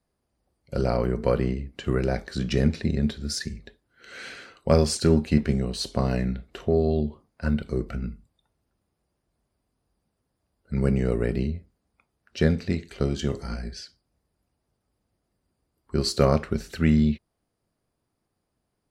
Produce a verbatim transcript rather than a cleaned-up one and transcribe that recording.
Allow your body to relax gently into the seat, while still keeping your spine tall and open. And when you are ready, gently close your eyes. We'll start with three